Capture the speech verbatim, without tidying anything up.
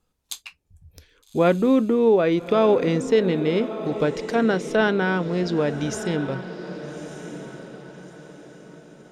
Wadudu waitwao ensenene hupatikana sana mwezi wa Disemba.